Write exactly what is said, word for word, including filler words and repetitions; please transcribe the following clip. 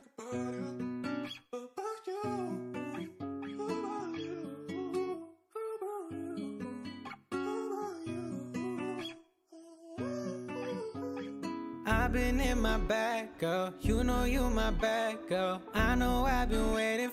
I've been in my bag, girl. You know you my bad girl. I know I've been waiting